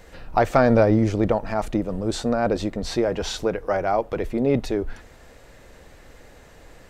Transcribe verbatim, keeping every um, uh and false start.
I find that I usually don't have to even loosen that. As you can see, I just slid it right out, but if you need to,